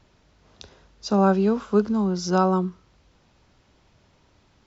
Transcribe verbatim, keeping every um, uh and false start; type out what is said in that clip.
соловьев выгнал из зала